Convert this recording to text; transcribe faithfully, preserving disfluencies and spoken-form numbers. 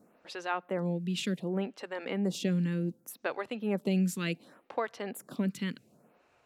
resources out there, and we'll be sure to link to them in the show notes. But we're thinking of things like portents, content,